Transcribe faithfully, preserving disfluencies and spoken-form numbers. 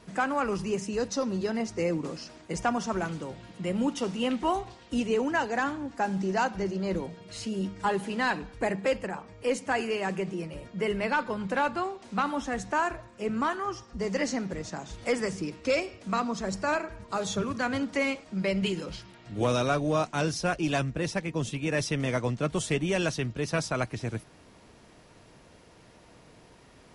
cercano a los dieciocho millones de euros. Estamos hablando de mucho tiempo y de una gran cantidad de dinero. Si al final perpetra esta idea que tiene del megacontrato, vamos a estar en manos de tres empresas. Es decir, que vamos a estar absolutamente vendidos. Guadalagua, Alsa y la empresa que consiguiera ese megacontrato serían las empresas a las que se refiere.